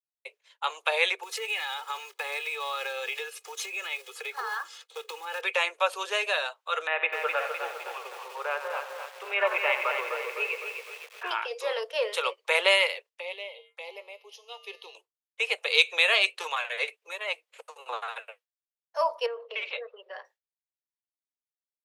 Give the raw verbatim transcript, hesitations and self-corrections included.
हम पहेली पूछेगी ना, हम पहेली और रिडल्स पूछेगी ना एक दूसरे को, हाँ? तो तुम्हारा भी टाइम पास हो जाएगा और मैं भी तुम्हारे साथ हो रहा था तो मेरा भी टाइम पास हो जाएगा। ठीक है ठीक है, चलो खेल। चलो पहले पहले पहले मैं पूछूंगा फिर तुम, ठीक है? एक मेरा एक तुम्हारा, एक मेरा एक तुम्हारा। ओके ओके ठीक है।